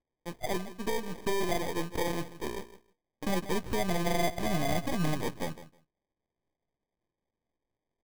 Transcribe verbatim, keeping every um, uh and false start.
It didn't say that it was going to.